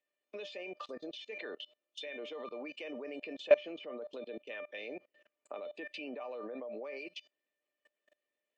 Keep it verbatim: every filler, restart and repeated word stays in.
the same Clinton stickers. Sanders over the weekend winning concessions from the Clinton campaign on a fifteen dollar minimum wage